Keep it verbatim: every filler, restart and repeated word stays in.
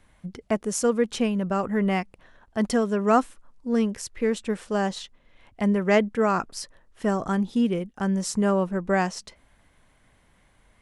at the silver chain about her neck until the rough links pierced her flesh and the red drops fell unheeded on the snow of her breast.